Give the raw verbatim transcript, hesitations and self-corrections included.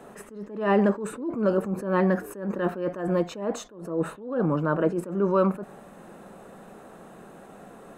экстерриториальных услуг многофункциональных центров, и это означает, что за услугой можно обратиться в любой эм эф тэ